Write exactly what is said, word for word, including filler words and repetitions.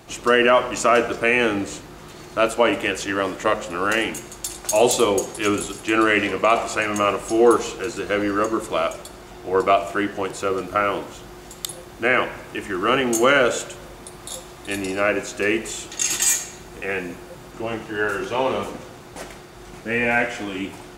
sprayed out beside the pans. That's why you can't see around the trucks in the rain. Also, it was generating about the same amount of force as the heavy rubber flap, or about three point seven pounds. Now, if you're running west in the United States and going through Arizona, they actually